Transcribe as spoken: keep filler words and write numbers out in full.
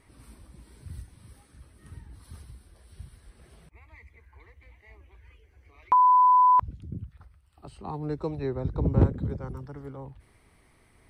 अस्सलाम वालेकुम जी, welcome back with another vlog.